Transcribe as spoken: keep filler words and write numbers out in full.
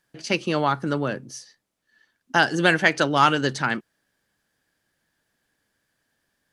taking a walk in the woods. Uh, as a matter of fact, a lot of the time.